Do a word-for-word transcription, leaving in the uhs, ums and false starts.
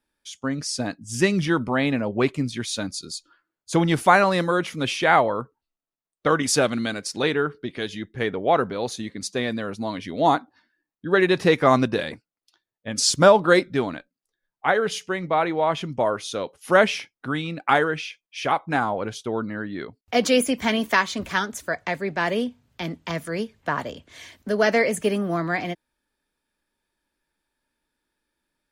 Spring scent zings your brain and awakens your senses. So when you finally emerge from the shower thirty-seven minutes later, because you pay the water bill so you can stay in there as long as you want, you're ready to take on the day and smell great doing it. Irish Spring Body Wash and Bar Soap. Fresh, green, Irish. Shop now at a store near you. At JCPenney, fashion counts for everybody and everybody. The weather is getting warmer and it's